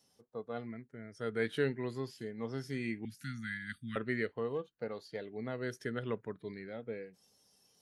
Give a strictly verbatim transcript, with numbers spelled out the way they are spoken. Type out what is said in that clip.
Totalmente. O sea, de hecho, incluso si, no sé si gustes de jugar videojuegos, pero si alguna vez tienes la oportunidad de